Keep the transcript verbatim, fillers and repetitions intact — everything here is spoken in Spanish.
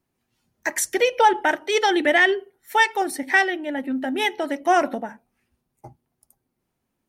Adscrito al Partido Liberal, fue concejal en el Ayuntamiento de Córdoba.